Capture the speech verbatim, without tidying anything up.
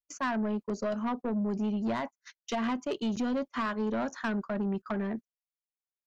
سرمایه‌گذارها با مدیریت جهت ایجاد تغییرات همکاری می‌کنند.